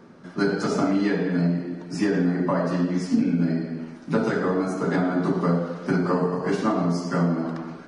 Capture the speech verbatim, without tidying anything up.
Chleb czasami jednej, z jednej bardziej niż z innej. Dlaczego nastawiamy dupę tylko w określoną stronę?